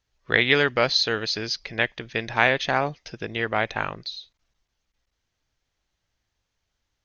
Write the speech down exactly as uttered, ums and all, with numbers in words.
Regular bus services connect Vindhyachal to the nearby towns.